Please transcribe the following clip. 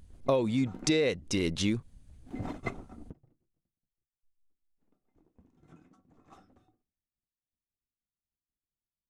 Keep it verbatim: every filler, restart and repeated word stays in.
Oh, you did, did you?